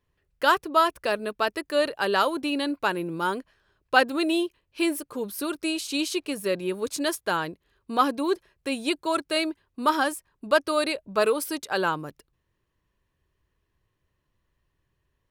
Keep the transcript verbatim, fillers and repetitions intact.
کتھ باتھ کرنہٕ پتہٕ کٔر علاؤالدینن پنٕنۍ منٛگ پدمِنی ہنٛز خوٗبصوٗرتی شیٖشہٕ کہِ ذٔریعہٕ وٕچھنس تانۍ محدوٗد تہٕ یہِ کوٚر تٔمۍ محظ بطور بھروسٕچ علامت۔